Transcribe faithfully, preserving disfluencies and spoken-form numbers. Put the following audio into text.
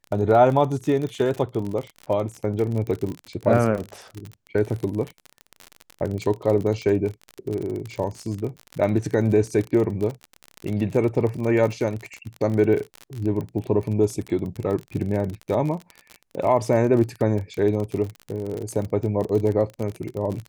Hani Real Madrid yenip şeye takıldılar. Paris Saint-Germain'e takıldı. Şey, Paris Evet. şeye takıldılar. Hani çok harbiden şeydi. e, şanssızdı. Ben bir tık hani destekliyorum da. İngiltere tarafında gerçi yani küçüklükten beri Liverpool tarafını destekliyordum Pre- Premier Lig'de ama e, Arsenal'de bir tık hani şeyden ötürü e, sempatim var. Ödegaard'dan ötürü abi.